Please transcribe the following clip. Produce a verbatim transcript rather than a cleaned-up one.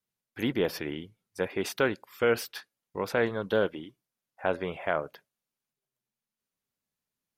Previously, the historic first Rosarino Derby has been held.